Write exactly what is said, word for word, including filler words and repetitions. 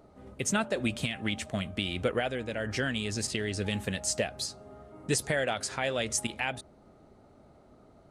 It's not that we can't reach point B, but rather that our journey is a series of infinite steps. This paradox highlights the absence